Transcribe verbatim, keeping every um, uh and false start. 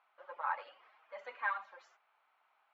of the body. This accounts for